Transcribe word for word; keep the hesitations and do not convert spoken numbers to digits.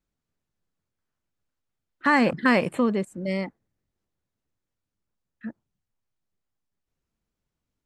はい、はい、そうですね。